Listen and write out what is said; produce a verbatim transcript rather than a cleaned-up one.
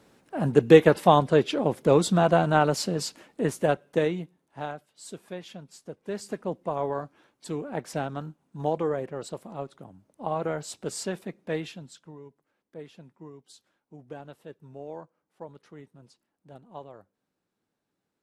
And the big advantage of those meta-analyses is that they have sufficient statistical power to examine moderators of outcome. Are there specific patients group, patient groups who benefit more from a treatment than other